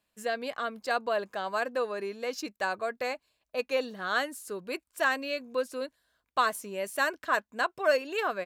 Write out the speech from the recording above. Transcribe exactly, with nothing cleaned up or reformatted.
जमी आमच्या बलकांवार दवरिल्ले शीतागोटे एके ल्हान सोबीत चानयेक बसून पासियेंसान खातना पळयलीं हांवें.